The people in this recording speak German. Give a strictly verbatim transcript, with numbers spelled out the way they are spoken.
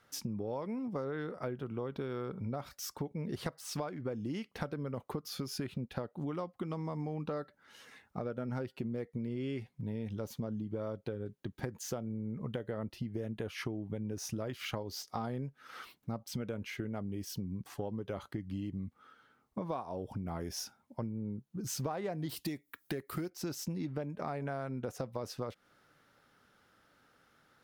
nächsten Morgen, weil alte Leute nachts gucken. Ich habe es zwar überlegt, hatte mir noch kurzfristig einen Tag Urlaub genommen am Montag, aber dann habe ich gemerkt, nee, nee, lass mal lieber, du pennst dann unter Garantie während der Show, wenn du es live schaust, ein. Und habe es mir dann schön am nächsten Vormittag gegeben. War auch nice. Und es war ja nicht der, der kürzesten Event einer, deshalb war es